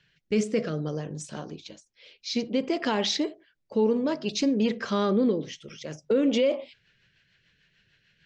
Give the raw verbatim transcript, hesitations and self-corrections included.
destek almalarını sağlayacağız. Şiddete karşı korunmak için bir kanun oluşturacağız. Önce